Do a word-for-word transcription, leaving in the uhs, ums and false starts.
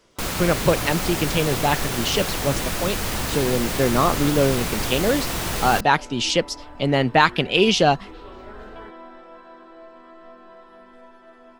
We're going to put empty containers back to these ships. What's the point? So they're not reloading the containers uh, back to these ships. And then back in Asia,